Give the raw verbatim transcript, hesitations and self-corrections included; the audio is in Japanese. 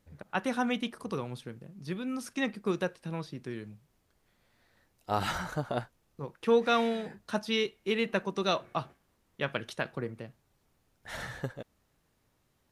なんか当てはめていくことが面白いみたいな。自分の好きな曲を歌って楽しいというよりも、あそう共感を勝ち得れたことが、あ、やっぱり来た、これみたいな。